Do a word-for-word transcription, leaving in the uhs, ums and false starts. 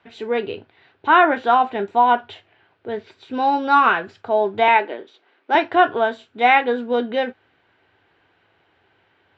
rigging. Pirates often fought with small knives called daggers. Like cutlass, daggers were good